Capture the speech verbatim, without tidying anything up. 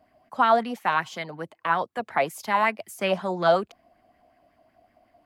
quality fashion without the price tag. Say hello to